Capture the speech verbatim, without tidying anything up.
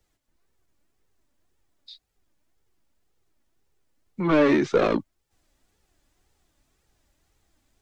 भाई साहब।